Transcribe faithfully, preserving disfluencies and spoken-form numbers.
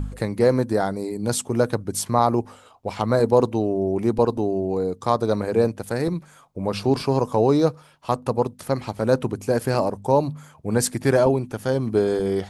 كان جامد يعني، الناس كلها كانت بتسمع له. وحماقي برضو ليه برضو قاعدة جماهيرية انت فاهم، ومشهور شهرة قوية. حتى برضو أنت فاهم حفلاته بتلاقي فيها ارقام، وناس كتيرة قوي انت فاهم